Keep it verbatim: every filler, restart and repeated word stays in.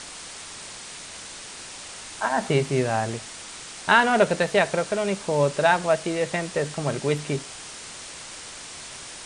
Ah, sí, sí, dale. Ah, no, lo que te decía, creo que el único trago así decente es como el whisky.